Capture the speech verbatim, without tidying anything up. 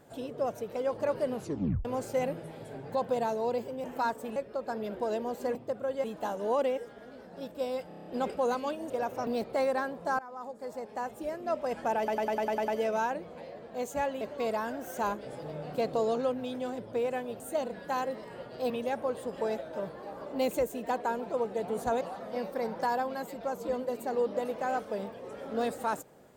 Así que yo creo que nosotros podemos ser cooperadores en el fácil, también podemos ser este proyecto, editadores, y que nos podamos, que la familia, este gran trabajo que se está haciendo, pues para llevar esa esperanza que todos los niños esperan, insertar. Emilia, por supuesto, necesita tanto, porque tú sabes, enfrentar a una situación de salud delicada, pues no es fácil.